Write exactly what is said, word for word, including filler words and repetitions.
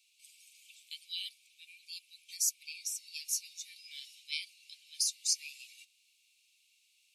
Eduard va morir poc després i el seu germà Robert el va succeir.